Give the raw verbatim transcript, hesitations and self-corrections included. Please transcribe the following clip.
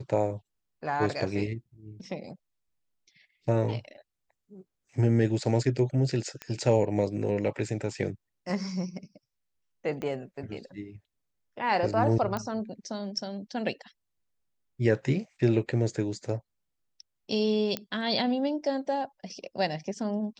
pasta o Larga, sí. espagueti. Sí. O sea, Eh, me, me gusta más que todo como es el, sa- el sabor, más no la presentación. Te entiendo, te Pero entiendo. sí, Claro, es todas las muy... formas son, son, son, son ricas. ¿Y a ti? ¿Qué es lo que más te gusta? Y ay, a mí me encanta, es que, bueno, es que son